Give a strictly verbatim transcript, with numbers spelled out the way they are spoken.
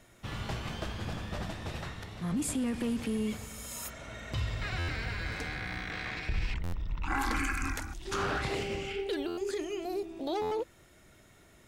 Mommy's here, baby. Tulungan mo ko.